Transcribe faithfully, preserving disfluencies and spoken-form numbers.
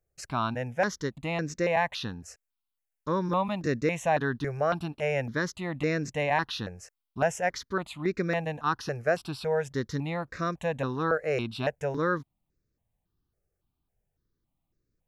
Scan invested dans des actions. Au moment de décider du montant et investir dans des actions, les experts recommandent aux investisseurs de tenir compte de leur âge et de leur